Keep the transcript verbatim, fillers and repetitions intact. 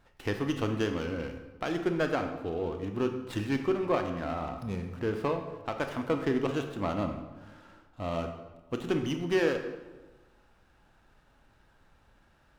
계속 이 전쟁을 빨리 끝나지 않고 일부러 질질 끄는 거 아니냐. 네. 그래서 아까 잠깐 그 얘기도 하셨지만은 어, 어쨌든 미국의